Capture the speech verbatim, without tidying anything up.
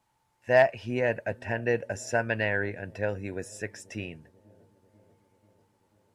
that he had attended a seminary until he was sixteen.